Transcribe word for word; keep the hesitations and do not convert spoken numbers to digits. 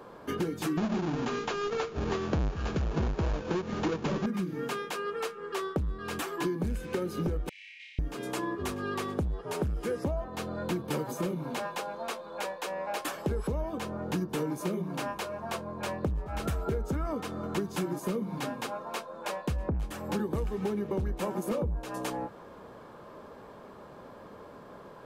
We don't have the money, but we pop us up.